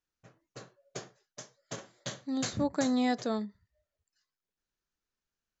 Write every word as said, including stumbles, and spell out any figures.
но звука нету